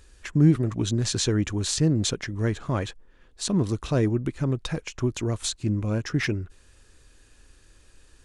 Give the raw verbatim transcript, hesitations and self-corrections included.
If movement was necessary to ascend such a great height, some of the clay would become attached to its rough skin by attrition.